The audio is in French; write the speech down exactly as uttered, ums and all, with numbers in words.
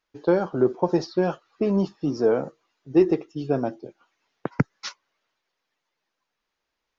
Directeur le professeur Penny Feather, détective amateur.